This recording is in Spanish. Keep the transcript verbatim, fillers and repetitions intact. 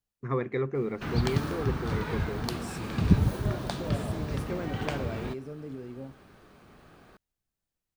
A ver qué es lo que duras comiendo o lo que vayas a hacer. Sí, otra, pues sí, es que bueno, claro, ahí es donde yo digo,